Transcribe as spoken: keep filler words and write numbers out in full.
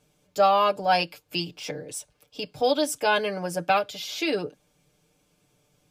dog-like features. He pulled his gun and was about to shoot